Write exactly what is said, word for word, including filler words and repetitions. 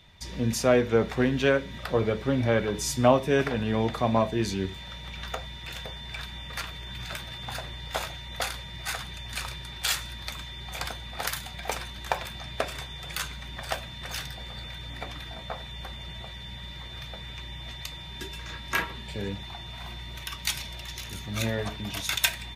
inside the printing jet or the print head, it's melted and it will come off easier. Okay, so from here you can just